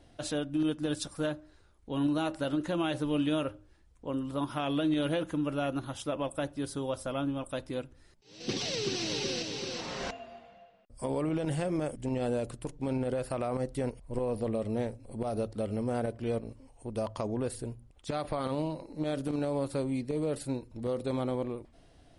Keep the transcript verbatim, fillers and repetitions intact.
aşağı düğretleri çıksa onun zatlarının kemayesi boluyor. Onlardan hallanıyor. Her kim bir zatdan haşlap alqaytıyor, suğa salam alqaytıyor. Awal bilen hem dünyadaki Türkmenlere salam etken rozalarını, ibadetlerini merakliyor. Huda kabul etsin. Japanyň merdimine bolsa wide bersin. Börde mana bol